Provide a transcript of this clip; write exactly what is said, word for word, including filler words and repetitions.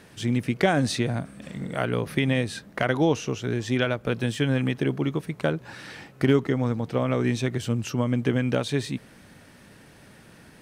Significancia a los fines cargosos, es decir, a las pretensiones del Ministerio Público Fiscal, creo que hemos demostrado en la audiencia que son sumamente mendaces y